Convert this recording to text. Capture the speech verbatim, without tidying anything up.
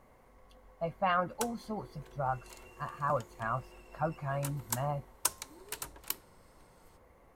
They found all sorts of drugs at Howard's house: cocaine, meth.